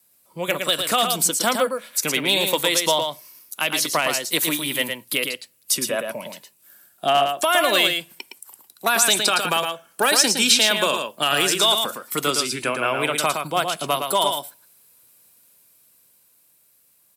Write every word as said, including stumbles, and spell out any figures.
We're going to play the Cubs in September. It's going to be meaningful baseball. I'd be surprised if we even get to that point. Uh, finally, last thing to talk about, Bryson DeChambeau. Uh, he's a golfer, for those of you who don't know. We don't talk much about golf.